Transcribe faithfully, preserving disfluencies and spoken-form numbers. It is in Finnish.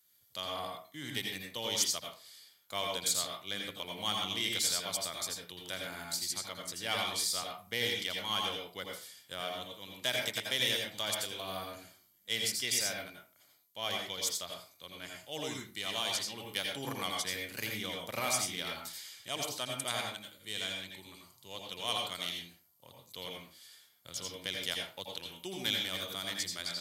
yhdentoista kautensa lentopallon maailman liigassa ja vastaan asettuu tänään siis Hakametsän jäähallissa Belgian maajoukkue. Ja on tärkeitä pelejä, kun taistellaan ensi kesän paikoista tuonne olympialaisiin, olympiaturnaukseen Rio, Brasiliaan. Ja alustetaan nyt vähän vielä ennen kuin tuo ottelu alkaa, niin tuon Suomi-Belgia ottelun tunnelmia otetaan ensimmäisenä